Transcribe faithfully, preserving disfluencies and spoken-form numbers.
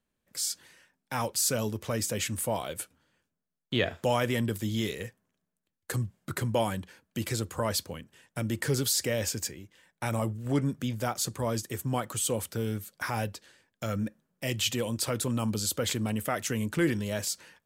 outsell the PlayStation five yeah. by the end of the year com- combined because of price point and because of scarcity. And I wouldn't be that surprised if Microsoft have had um, edged it on total numbers, especially in manufacturing, including the S,